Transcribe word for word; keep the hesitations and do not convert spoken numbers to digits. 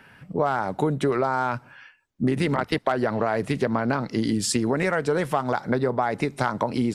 ว่าคุณจุฬามีที่มาที่ไปอย่างไรที่จะมานั่ง อี อี ซี วันนี้เราจะได้ฟังละนโยบายทิศทางของ อี